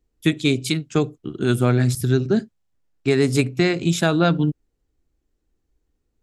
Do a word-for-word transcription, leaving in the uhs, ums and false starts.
Türkiye için çok e, zorlaştırıldı. Gelecekte inşallah bunu